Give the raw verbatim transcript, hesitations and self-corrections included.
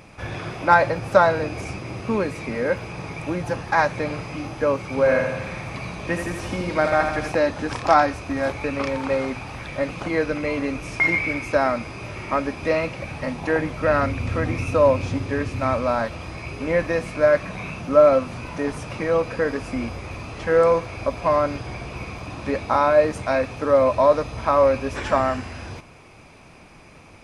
Night and silence, who is here? Weeds of Athens he doth wear. This is he, my master said, despised the Athenian maid, and hear the maiden's sleeping sound. On the dank and dirty ground, pretty soul, she durst not lie. Near this lack love, this kill courtesy, churl upon the eyes I throw, all the power this charm.